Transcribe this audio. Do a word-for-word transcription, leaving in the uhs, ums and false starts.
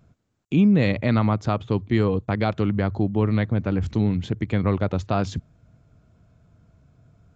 είναι ένα match-up στο οποίο τα γκάρ του Ολυμπιακού μπορούν να εκμεταλλευτούν σε pick and roll καταστάσεις.